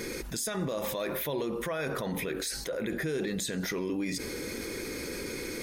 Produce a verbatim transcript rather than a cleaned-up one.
The Sandbar fight followed prior conflicts that had occurred in central Louisiana.